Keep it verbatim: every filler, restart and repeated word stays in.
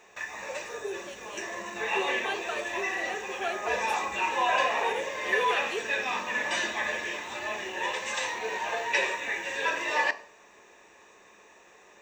প্রথমে থেকে গোলমাল বাঁধিয়ে ফেলার ভয় পাচ্ছি, কারণ এর আগে